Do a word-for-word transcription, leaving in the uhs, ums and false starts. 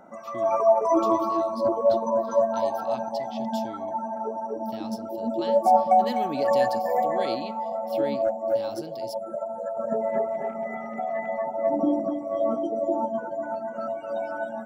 to two thousand. A for architecture, two thousand for the plans. And then when we get down to three, three thousand is